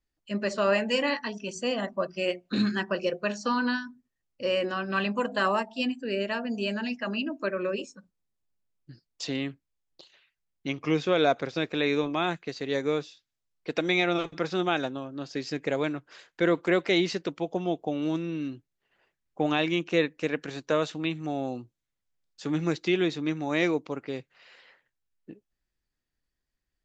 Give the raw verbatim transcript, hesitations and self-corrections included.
Empezó a vender a- al que sea, a cualquier, a cualquier persona. Eh, no, no le importaba a quién estuviera vendiendo en el camino, pero lo hizo. Sí, incluso a la persona que le ayudó más, que sería Gus, que también era una persona mala, no, no se dice que era bueno, pero creo que ahí se topó como con un, con alguien que, que representaba su mismo, su mismo estilo y su mismo ego, porque